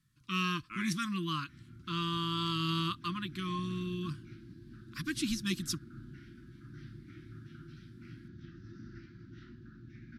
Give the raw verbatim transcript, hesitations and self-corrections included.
Uh, but he's met him a lot. Uh, I'm going to go... I bet you he's making some...